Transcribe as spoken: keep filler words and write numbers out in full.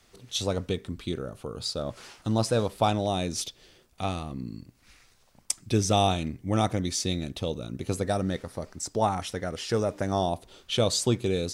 just like a big computer at first. So unless they have a finalized um, design, we're not going to be seeing it until then, because they got to make a fucking splash. They got to show that thing off, show how sleek it is,